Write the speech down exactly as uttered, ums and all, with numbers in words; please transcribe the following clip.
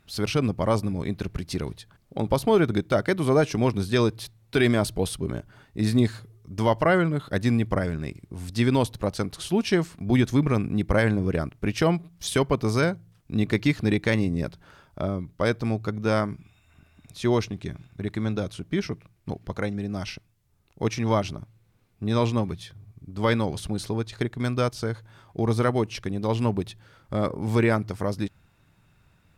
совершенно по-разному интерпретировать. Он посмотрит и говорит, так, эту задачу можно сделать тремя способами. Из них два правильных, один неправильный. В девяноста процентах случаев будет выбран неправильный вариант. Причем все по ТЗ, никаких нареканий нет. Поэтому, когда сеошники рекомендацию пишут, ну, по крайней мере, наши, очень важно, не должно быть двойного смысла в этих рекомендациях. У разработчика не должно быть вариантов различных.